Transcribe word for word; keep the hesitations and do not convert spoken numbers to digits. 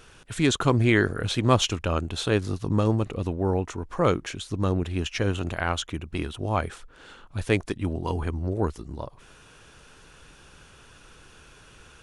If he has come here, as he must have done, to say that the moment of the world's reproach is the moment he has chosen to ask you to be his wife, I think that you will owe him more than love.